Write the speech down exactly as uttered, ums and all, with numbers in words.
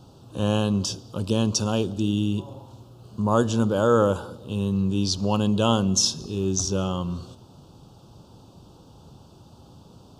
And again, tonight, the margin of error in these one and dones is um,